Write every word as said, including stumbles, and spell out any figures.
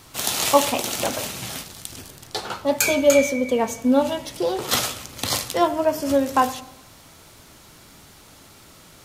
Okej, okay, dobra. Ja tutaj biorę sobie teraz nożyczki i po prostu sobie patrzę.